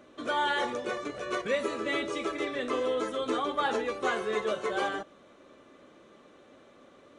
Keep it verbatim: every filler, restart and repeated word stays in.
Presidente criminoso não vai me fazer de otário.